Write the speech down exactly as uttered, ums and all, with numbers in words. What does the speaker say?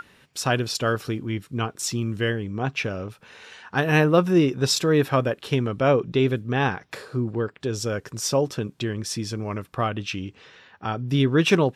side of Starfleet we've not seen very much of. And I love the, the story of how that came about. David Mack, who worked as a consultant during season one of Prodigy, uh, the original